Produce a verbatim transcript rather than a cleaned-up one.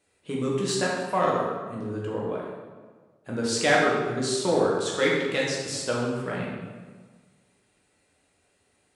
He moved a step farther into the doorway, and the scabbard of his sword scraped against the stone frame.